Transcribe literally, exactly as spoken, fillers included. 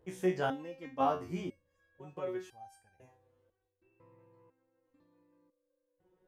इसे जानने के बाद ही उन पर विश्वास करें।